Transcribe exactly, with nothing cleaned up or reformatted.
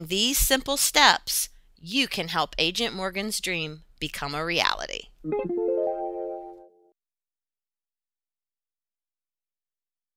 these simple steps, you can help Agent Morgan's dream become a reality.